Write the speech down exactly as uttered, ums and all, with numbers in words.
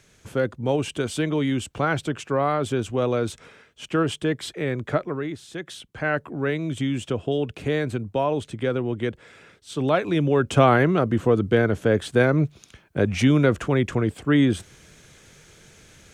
affect most uh, single-use plastic straws as well as stir sticks and cutlery. Six-pack rings used to hold cans and bottles together will get slightly more time uh, before the ban affects them. Uh, June of twenty twenty-three is